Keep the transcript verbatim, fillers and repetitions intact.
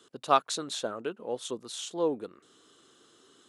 The tocsin sounded, also the slogan.